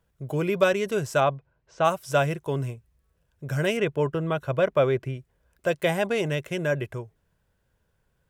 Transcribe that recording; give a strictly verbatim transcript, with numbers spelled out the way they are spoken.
गोलीबारीअ जो हिसाबु साफ़ ज़ाहिरु कोन्हे, घणई रिपोर्टुनि मां ख़बर पवे थी त कंहिं बि इन खे न ॾिठो।